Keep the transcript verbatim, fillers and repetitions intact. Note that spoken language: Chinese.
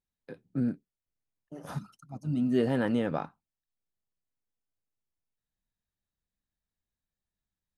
嗯，哇，这名字也太难念了吧？